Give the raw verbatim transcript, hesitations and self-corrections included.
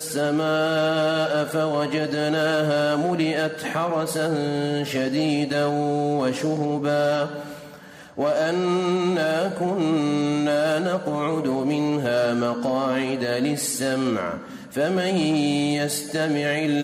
السماء فوجدناها ملئت حرسا شديدا وشهبا وأنا كنا نقعد منها مقاعد للسمع فمن يستمع